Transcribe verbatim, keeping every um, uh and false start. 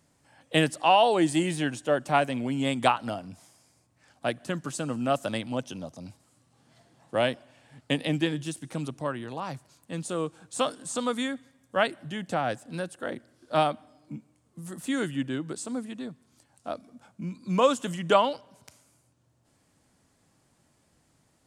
And it's always easier to start tithing when you ain't got none. Like ten percent of nothing ain't much of nothing, right? And, and then it just becomes a part of your life. And so, so some of you, right, do tithe, and that's great. Uh, few of you do, but some of you do. Uh, m- most of you don't.